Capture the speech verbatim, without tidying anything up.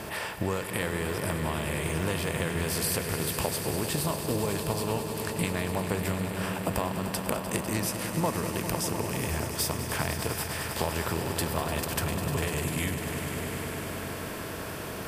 work areas and my leisure areas as separate as possible, which is not always possible in a one-bedroom apartment, but it is moderately possible. You have some kind of logical divide between where you